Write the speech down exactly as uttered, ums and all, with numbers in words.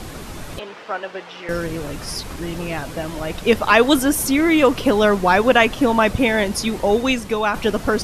in front of a jury, like, screaming at them, like, if I was a serial killer, why would I kill my parents? You always go after the person